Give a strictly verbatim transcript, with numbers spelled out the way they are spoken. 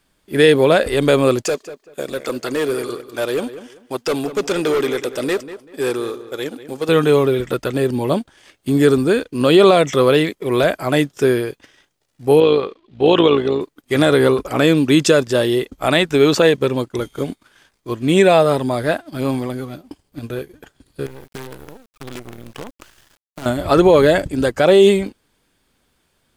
இதே போல எண்பது லட்சம் தண்ணீர் இதில் நிறையும். மொத்தம் முப்பத்தி ரெண்டு கோடி லிட்டர் தண்ணீர் இதில் நிறையும். முப்பத்தி ரெண்டு கோடி லிட்டர் தண்ணீர் மூலம் இங்கிருந்து நொய்யல் ஆற்று வரை உள்ள அனைத்து போ போர்வெல்கள் கிணறுகள் அனைத்தும் ரீசார்ஜ் ஆகி அனைத்து விவசாய பெருமக்களுக்கும் ஒரு நீர் ஆதாரமாக மிகவும் விளங்கும் என்று சொல்லிக் கொள்கின்றோம். அதுபோக இந்த கரையை